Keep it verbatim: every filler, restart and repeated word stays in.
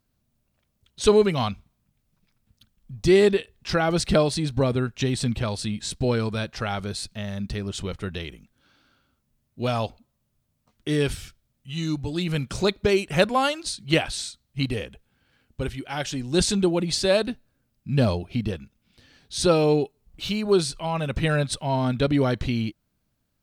So moving on. Did Travis Kelce's brother, Jason Kelce, spoil that Travis and Taylor Swift are dating? Well, if you believe in clickbait headlines, yes, he did. But if you actually listen to what he said, no, he didn't. So he was on an appearance on W I P,